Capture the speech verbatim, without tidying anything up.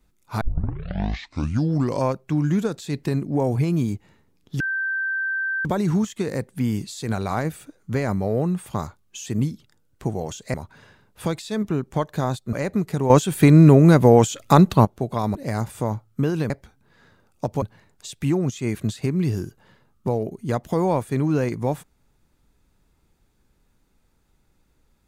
Hej, jul, og du lytter til Den Uafhængige. Jeg skal bare lige huske, at vi sender live hver morgen fra C ni på vores apper. For eksempel podcasten og appen kan du også finde nogle af vores andre programmer er for medlem og på Spionchefens Hemmelighed, hvor jeg prøver at finde ud af, hvorfor